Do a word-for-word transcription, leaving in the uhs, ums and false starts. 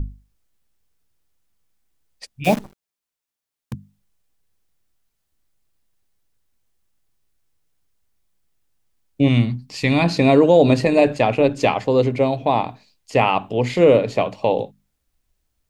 Sì.嗯，行啊，行啊。如果我们现在假设甲说的是真话，甲不是小偷，